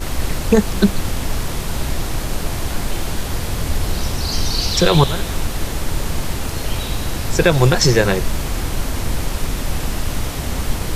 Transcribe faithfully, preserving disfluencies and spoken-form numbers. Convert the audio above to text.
それはもうな、それはもうなしじゃない。